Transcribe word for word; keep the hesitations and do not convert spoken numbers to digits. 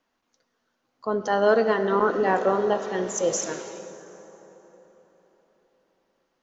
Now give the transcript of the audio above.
Contador ganó la ronda francesa.